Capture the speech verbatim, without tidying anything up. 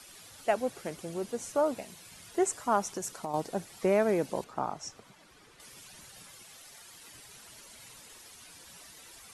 that we're printing with the slogan. This cost is called a variable cost.